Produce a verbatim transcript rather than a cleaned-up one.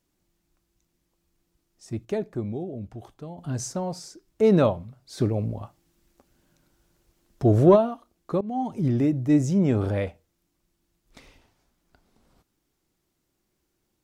Ces quelques mots ont pourtant un sens énorme, selon moi, pour voir comment il les désignerait.